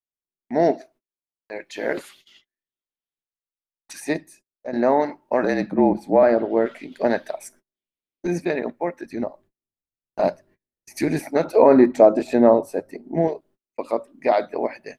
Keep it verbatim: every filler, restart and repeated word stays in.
move their chairs to sit alone or in groups while working on a task. This is very important, you know, that students not only traditional setting, مو فقط قاعدة واحدة.